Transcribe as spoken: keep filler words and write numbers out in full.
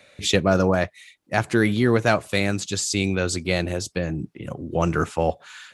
shit, by the way. After a year without fans, just seeing those again has been, you know, wonderful.